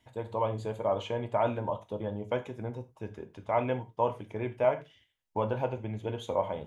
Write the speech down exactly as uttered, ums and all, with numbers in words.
محتاج طبعًا يسافر علشان يتعلّم أكتر، يعني فكرة إن أنت ت ت تتعلّم وتطوّر في الcareer بتاعك، هو ده الهدف بالنسبة لي بصراحة يعني.